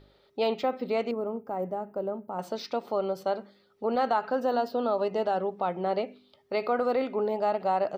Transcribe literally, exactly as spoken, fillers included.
यांच्या फिर्यादीवरून कायदा कलम पासष्ट फ नुसार गुन्हा दाखल झाला असून अवैध दारू पाडणारे रेकॉर्डवरील गुन्हेगार गार